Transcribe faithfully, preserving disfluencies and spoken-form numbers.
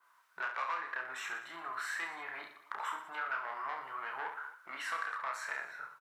La parole est à Monsieur Dino Cinieri pour soutenir l'amendement numéro huit cent quatre-vingt-seize.